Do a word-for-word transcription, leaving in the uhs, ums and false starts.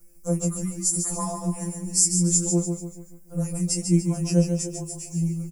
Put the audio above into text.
Though the grace is calm and the sea restored, but I continue my journey towards you.